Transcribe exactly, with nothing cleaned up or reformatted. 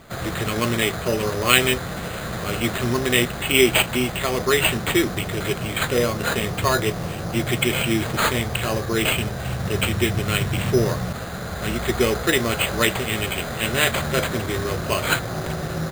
You can eliminate polar alignment. Uh, you can eliminate P H D calibration too, because if you stay on the same target, you could just use the same calibration that you did the night before. Uh, you could go pretty much right to imaging, and that's, that's going to be a real plus.